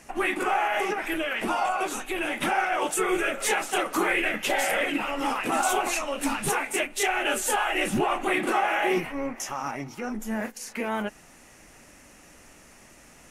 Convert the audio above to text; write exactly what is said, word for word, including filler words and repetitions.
We play sickening, sickening hail through the chest of greed and king. Tactic genocide is what we play. Time, your death's gonna.